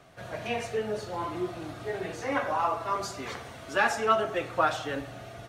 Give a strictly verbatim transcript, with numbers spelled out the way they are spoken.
I can't spin this while I'm moving. Get an example how it comes to you. Because that's the other big question.